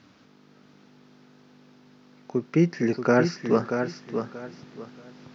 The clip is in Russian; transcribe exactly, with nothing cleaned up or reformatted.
купить лекарства